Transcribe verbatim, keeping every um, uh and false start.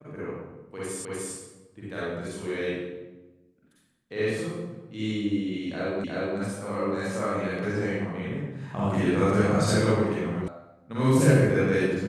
Pero, pues pues, literalmente estuve ahí. Eso, y algu y algunas o alguna vez trabajé en la empresa de mi familia, aunque yo trato de no hacerlo porque no me no me gusta depender de ellos.